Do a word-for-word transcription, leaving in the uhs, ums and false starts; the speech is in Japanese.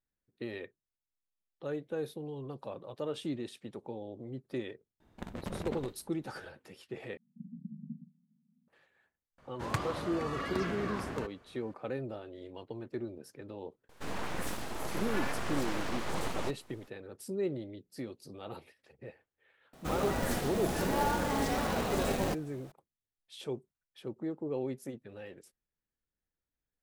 ええ。大体そのなんか新しいレシピとかを見て、そうすると今度作りたくなってきて、あの、私、あの、トゥードゥーリストを一応カレンダーにまとめてるんですけど、次に作るなんかレシピみたいなのが常にみっつよっつ並んでて、迷ってどれ作ろうかな。全然食、食欲が追いついてないです。